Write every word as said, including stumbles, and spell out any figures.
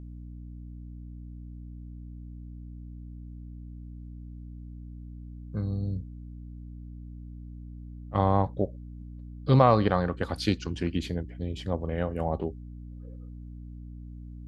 음, 아, 꼭 음악이랑 이렇게 같이 좀 즐기시는 편이신가 보네요, 영화도.